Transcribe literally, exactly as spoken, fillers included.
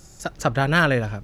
สัปดาห์หน้าเลยเหรอครับ